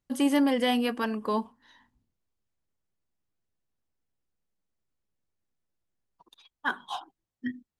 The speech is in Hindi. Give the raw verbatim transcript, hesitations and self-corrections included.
चीजें मिल जाएंगी अपन को। हाँ।